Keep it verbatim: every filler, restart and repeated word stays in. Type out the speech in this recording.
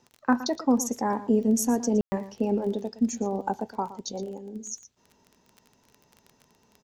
After Corsica, even Sardinia came under the control of the Carthaginians.